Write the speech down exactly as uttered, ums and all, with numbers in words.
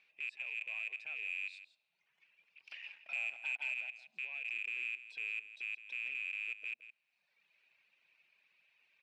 is held by Italians. Uh, and, and that's widely believed to, to, to mean that the